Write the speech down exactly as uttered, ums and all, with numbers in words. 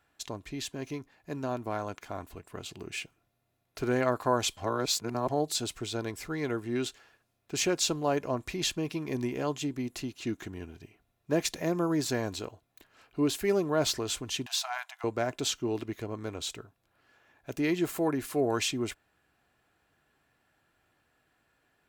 on peacemaking and nonviolent conflict resolution. Today, our correspondent Horace Denholtz is presenting three interviews to shed some light on peacemaking in the L G B T Q community. Next, Anne-Marie Zanzil, who was feeling restless when she decided to go back to school to become a minister. At the age of forty-four, she was